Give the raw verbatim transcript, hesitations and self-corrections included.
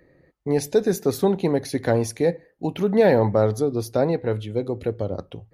Niestety stosunki meksykańskie utrudniają bardzo dostanie prawdziwego preparatu